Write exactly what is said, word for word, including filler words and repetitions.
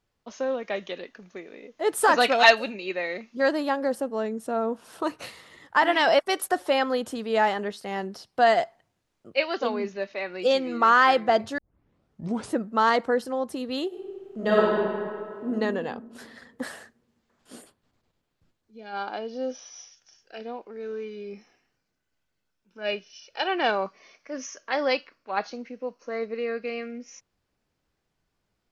Also, like, I get it completely. It sucks. Like, I wouldn't either. You're the younger sibling, so like, I don't know. If it's the family T V, I understand, but it was in, always the family T V. In my bedroom, with my personal T V, no, no, no, no. Yeah, I just, I don't really, like, I don't know, because I like watching people play video games.